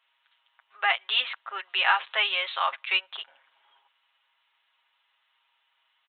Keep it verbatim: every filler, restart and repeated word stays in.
But this could be after years of drinking.